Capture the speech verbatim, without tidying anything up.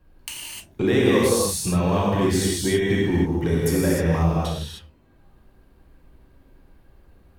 Lagos na one place where people plenty like mad.